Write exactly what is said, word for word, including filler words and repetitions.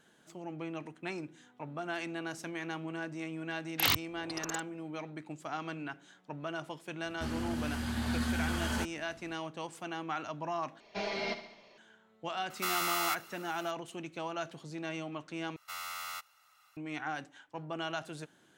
ثورا بين الركنين. ربنا إننا سمعنا مناديا ينادي للإيمان أن آمنوا بربكم فآمنا ربنا فاغفر لنا ذنوبنا وكفر عنا سيئاتنا وتوفنا مع الأبرار وآتنا ما وعدتنا على رسلك ولا تخزنا يوم القيامة الميعاد. ربنا لا تزغ